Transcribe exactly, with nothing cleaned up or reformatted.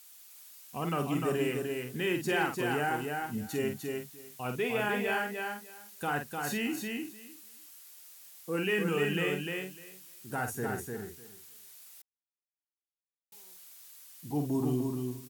ọ nọgidere na-eche akụ ya nche. Ọ dịghị anya ka chi ole na ole gasịrị gụgburu